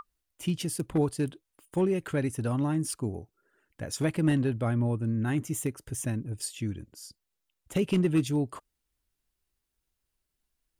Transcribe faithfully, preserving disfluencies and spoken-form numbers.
teacher-supported, fully accredited online school that's recommended by more than ninety-six percent of students. Take individual